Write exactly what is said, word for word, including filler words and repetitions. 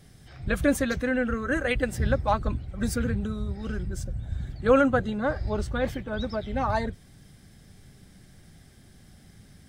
Left hand சைடில் Tirunelveli, right hand சைடில் பாக்கம் அப்படின்னு சொல்லி ரெண்டு ஊர் இருக்குது சார். எவ்வளோன்னு பார்த்தீங்கன்னா ஒரு ஸ்கொயர் ஃபீட் வந்து பார்த்தீங்கன்னா ஆயிரத்தி